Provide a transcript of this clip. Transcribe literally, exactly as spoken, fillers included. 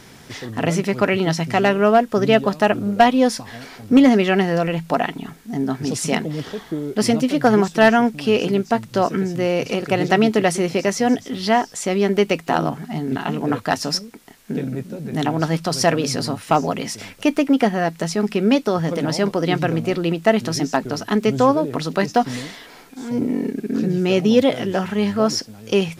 Arrecifes coralinos a escala global podría costar varios miles de millones de dólares por año en dos mil cien. Los científicos demostraron que el impacto del calentamiento y la acidificación ya se habían detectado en algunos casos, en algunos de estos servicios o favores. ¿Qué técnicas de adaptación, qué métodos de atenuación podrían permitir limitar estos impactos? Ante todo, por supuesto, medir los riesgos